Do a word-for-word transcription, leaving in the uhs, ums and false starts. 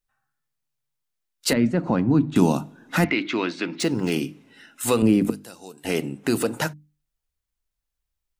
Chạy ra khỏi ngôi chùa, hai thầy chùa dừng chân nghỉ. Vừa nghỉ vừa thở hổn hển, Tư vẫn thắc.